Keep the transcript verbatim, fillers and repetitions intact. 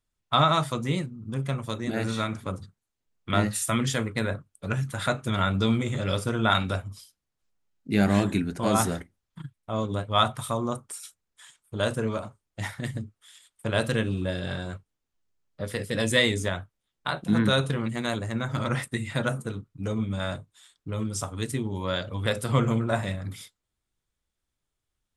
اه اه فاضيين، دول كانوا فاضيين، ازاز ماشي. عندي فاضي. ما ماشي. تستعملش قبل كده، رحت اخدت من عند امي العصير اللي عندها. يا راجل وقع- بتهزر. اه والله، وقعدت اخلط في العطر بقى. في العطر ال في, في الازايز يعني. قعدت احط امم. عطر من هنا لهنا. ورحت رحت لام لام صاحبتي و- وبعته لهم لها يعني.